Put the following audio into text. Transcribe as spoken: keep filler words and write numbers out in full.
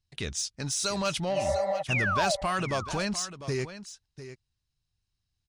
and so much more. So much and more. The best part about Quince, they